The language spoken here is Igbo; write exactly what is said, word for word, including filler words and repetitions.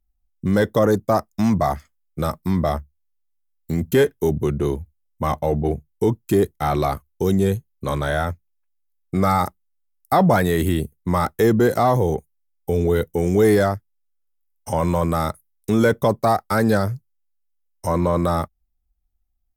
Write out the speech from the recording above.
mmekọrịta mba na mba, nke obodo ma ọ bụ oke ala onye nọ na ya. Na-agbanyeghị ma ebe ahụ onwe onwe ya ọ nọ na nlekọta anya, ọ nọ na